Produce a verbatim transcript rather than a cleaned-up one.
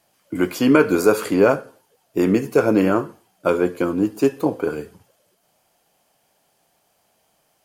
Le climat de Zafrilla est méditerranéen avec un été tempéré.